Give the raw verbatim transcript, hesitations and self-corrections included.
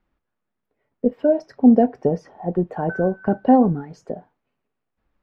The first conductors had the title Kapellmeister.